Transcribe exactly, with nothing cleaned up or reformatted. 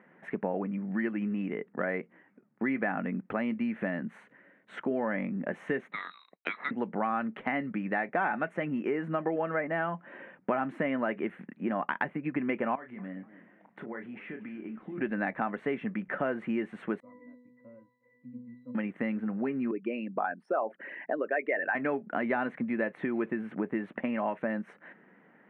basketball when you really need it, right? Rebounding, playing defense, scoring, assist. LeBron can be that guy. I'm not saying he is number one right now, but I'm saying, like, if, you know, I think you can make an argument to where he should be included in that conversation because he is the Swiss Army knife, because he can do so many things and win you a game by himself. And look, I get it. I know uh, Giannis can do that too with his with his paint offense.